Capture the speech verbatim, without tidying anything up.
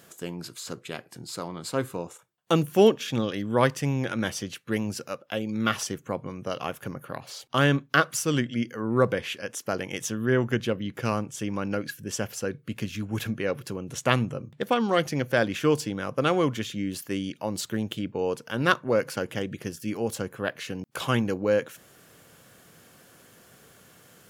things, of subject, and so on and so forth. Unfortunately, writing a message brings up a massive problem that I've come across. I am absolutely rubbish at spelling. It's a real good job you can't see my notes for this episode because you wouldn't be able to understand them. If I'm writing a fairly short email, then I will just use the on-screen keyboard, and that works okay because the autocorrection kind of works.